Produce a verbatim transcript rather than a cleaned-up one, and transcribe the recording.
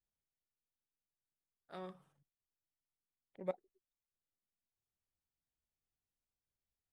اه. وبعد.